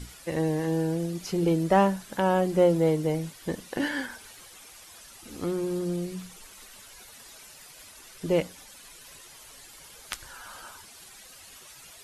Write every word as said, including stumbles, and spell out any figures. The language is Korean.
음, 질린다? 아, 네네네. 음, 네.